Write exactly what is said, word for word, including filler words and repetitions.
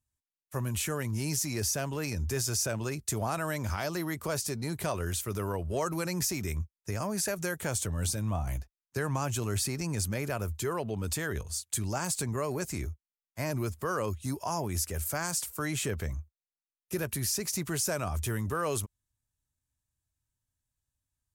From ensuring easy assembly and disassembly to honoring highly requested new colors for their award-winning seating, they always have their customers in mind. Their modular seating is made out of durable materials to last and grow with you. And with Burrow, you always get fast, free shipping. Get up to sixty percent off during Burrow's